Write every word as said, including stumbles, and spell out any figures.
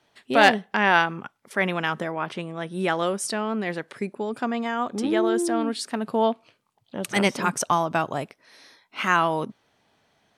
Yeah. But um, for anyone out there watching like Yellowstone, there's a prequel coming out to mm. Yellowstone, which is kind of cool. That's and awesome. It talks all about like how